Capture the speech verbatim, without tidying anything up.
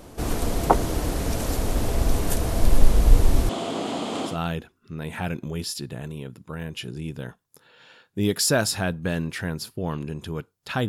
Side, and they hadn't wasted any of the branches either. The excess had been transformed into a tidy